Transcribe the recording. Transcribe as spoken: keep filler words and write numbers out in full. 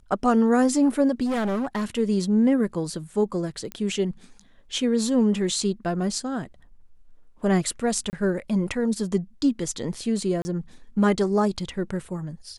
Upon rising from the piano after these miracles of vocal execution, she resumed her seat by my side. When I expressed to her, in terms of the deepest enthusiasm, my delight at her performance,